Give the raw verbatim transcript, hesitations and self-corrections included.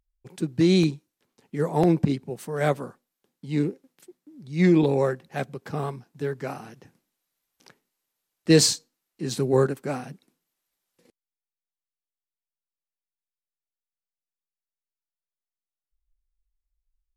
to be your own people forever. You, you, Lord, have become their God. This is the word of God.